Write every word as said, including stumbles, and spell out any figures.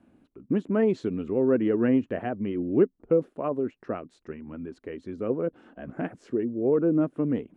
But Miss Mason has already arranged to have me whip her father's trout stream when this case is over, and that's reward enough for me.